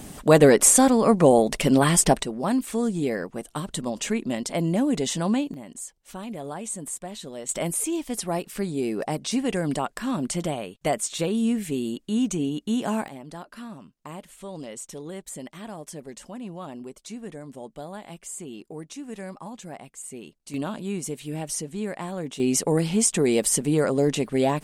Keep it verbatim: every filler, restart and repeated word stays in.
Whether it's subtle or bold, can last up to one full year with optimal treatment and no additional maintenance. Find a licensed specialist and see if it's right for you at Juvederm dot com today. That's J U V E D E R M dot com. Add fullness to lips in adults over twenty-one with Juvederm Volbella X C or Juvederm Ultra X C. Do not use if you have severe allergies or a history of severe allergic reactions.